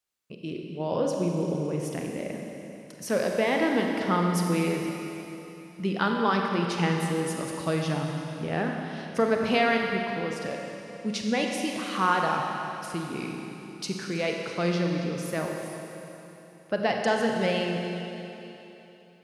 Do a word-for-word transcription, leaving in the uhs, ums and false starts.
it was, we will always stay there. So abandonment comes with the unlikely chances of closure, yeah, from a parent who caused it, which makes it harder for you to create closure with yourself. But that doesn't mean